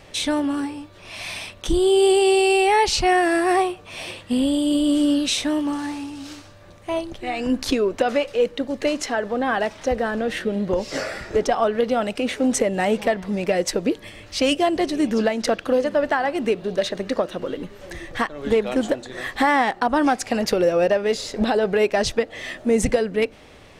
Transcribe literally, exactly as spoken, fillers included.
সময় কি আশায় এই সময়। Thank you. তবে এটুকুতেই ছাড়বো না, আর একটা গানও শুনবো যেটা অলরেডি অনেকেই শুনছেন, নায়িকার ভূমিকায় ছবির। সেই গানটা যদি দু লাইন চট করে হয়ে যায়, তবে তার আগে দেবদূতদার সাথে একটু কথা বলে নি। হ্যাঁ দেবদূতদা, হ্যাঁ আবার মাঝখানে চলে যাবো, এটা বেশ ভালো ব্রেক আসবে, মিউজিক্যাল ব্রেক।